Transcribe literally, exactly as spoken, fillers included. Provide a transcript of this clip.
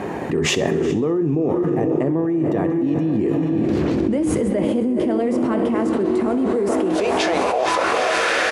Learn more at emory dot e d u. This is the Hidden Killers podcast with Tony Bruschi. Featuring